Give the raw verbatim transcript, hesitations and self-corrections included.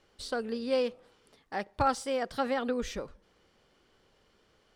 sanglier à passer à travers nos chats.